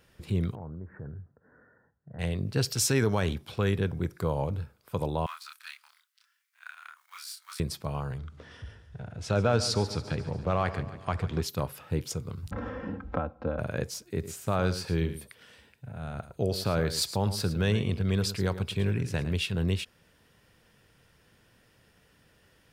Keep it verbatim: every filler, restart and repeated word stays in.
him on mission. And just to see the way he pleaded with God for the lives of people uh, was, was inspiring. Uh, so those sorts of people, but I could I could list off heaps of them. But uh, it's it's those who've uh, also sponsored me into ministry opportunities and mission initiatives.